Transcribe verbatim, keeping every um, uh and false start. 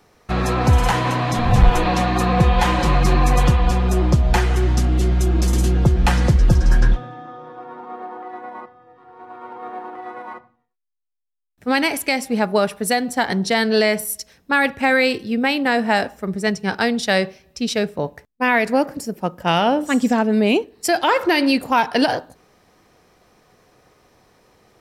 For my next guest, we have Welsh presenter and journalist Mharid Perry. You may know her from presenting her own show, Tí Seó Fóc. Mharid, welcome to the podcast. Thank you for having me. So I've known you quite a lot.